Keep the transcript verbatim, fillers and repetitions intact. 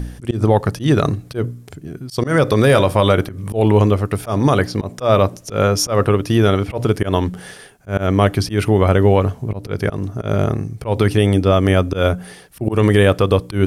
vrida tillbaka tiden. Typ, som jag vet om det i alla fall är det typ Volvo hundrafyrtiofem liksom, att det är att eh, servitör över tiden. Vi pratade lite grann om eh, Marcus Iverskog här igår och pratade lite grann. Eh, pratade kring det där med eh, forum och grejer att det har dött ut